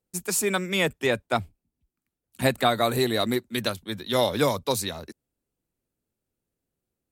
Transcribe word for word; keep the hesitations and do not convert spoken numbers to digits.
sitten siinä mietti, että hetken aikaa oli hiljaa. Mi- mitäs, mit, joo, joo, tosiaan.